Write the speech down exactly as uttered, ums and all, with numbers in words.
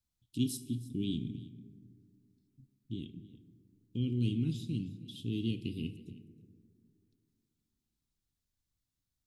Krispy Kreme. Bien. Por la imagen, yo diría que es este.